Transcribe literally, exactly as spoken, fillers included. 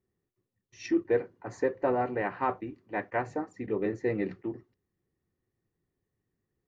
Shooter acepta darle a Happy la casa si lo vence en el tour.